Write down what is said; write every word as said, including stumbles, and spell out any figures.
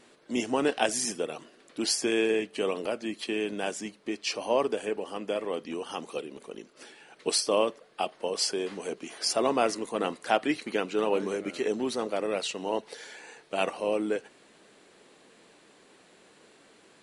میهمان عزیزی دارم، دوست گرانقدری که نزدیک به چهار دهه با هم در رادیو همکاری میکنیم، استاد عباس محبی. سلام عرض میکنم، تبریک میگم جناب آقای محبی که امروز هم قرار از شما به هر حال